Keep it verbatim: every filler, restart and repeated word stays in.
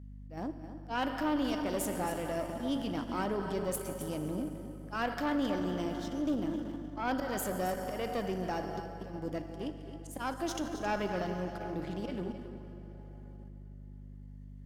ಕಾರ್ಖಾನೆಯ ಕೆಲಸಗಾರರ ಈಗಿನ ಆರೋಗ್ಯದ ಸ್ಥಿತಿಯನ್ನು ಕಾರ್ಖಾನೆಯಲ್ಲಿನ ಹಿಂದಿನ ಪಾದರಸದ ತೆರೆತದಿಂದಾದ್ದು ಎಂಬುದಕ್ಕೆ ಸಾಕಷ್ಟು ಪುರಾವೆಗಳನ್ನು ಕಂಡುಹಿಡಿಯಲು